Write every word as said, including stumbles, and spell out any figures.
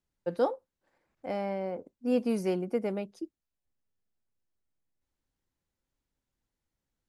Ee, yedi yüz elli de demek ki